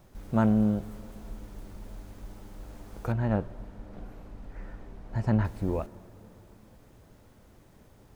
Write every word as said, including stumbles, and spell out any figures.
มันก็น่าจะน่าจะหนักอยู่อะ